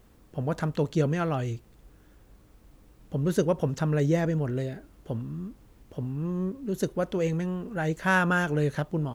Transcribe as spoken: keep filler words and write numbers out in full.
ผมก็ทำโตเกียวไม่อร่อยอีกผมรู้สึกว่าผมทำอะไรแย่ไปหมดเลยอะผมผมรู้สึกว่าตัวเองแม่งไร้ค่ามากเลยครับคุณหมอ